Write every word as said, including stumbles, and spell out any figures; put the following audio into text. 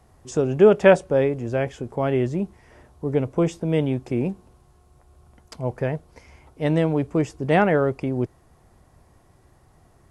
So to do a test page is actually quite easy. We're going to push the menu key, okay, and then we push the down arrow key, which